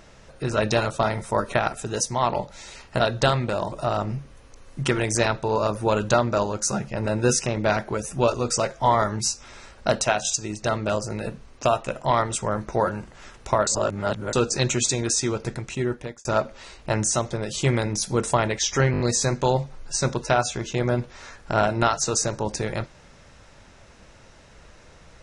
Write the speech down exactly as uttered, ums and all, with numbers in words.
is identifying for a cat for this model. And a dumbbell, um, give an example of what a dumbbell looks like. And then this came back with what looks like arms attached to these dumbbells, and it thought that arms were important parts of it. So it's interesting to see what the computer picks up, and something that humans would find extremely simple, a simple task for a human, uh, not so simple to implement.